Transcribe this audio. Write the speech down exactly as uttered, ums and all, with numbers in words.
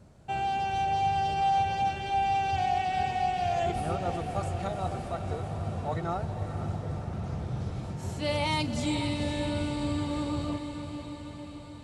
Wir hören also fast keine Artefakte. Original? Thank you.